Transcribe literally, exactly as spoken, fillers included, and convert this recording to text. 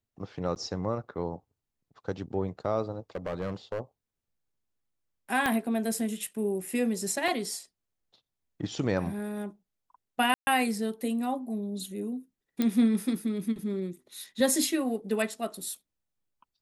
no final de semana, que eu vou ficar de boa em casa, né? Trabalhando só. Ah, recomendações de tipo filmes e séries? Isso mesmo. Ah, paz, eu tenho alguns, viu? Já assistiu The White Lotus?